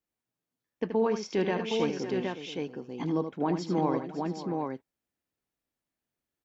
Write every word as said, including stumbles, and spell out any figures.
The boy stood up, stood up shakily, and looked once more at once more at